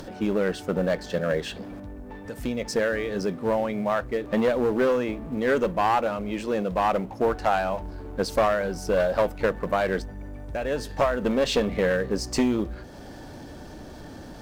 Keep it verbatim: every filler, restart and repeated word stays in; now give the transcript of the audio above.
healers for the next generation. The Phoenix area is a growing market, and yet we're really near the bottom, usually in the bottom quartile, as far as uh, healthcare providers. That is part of the mission here, is to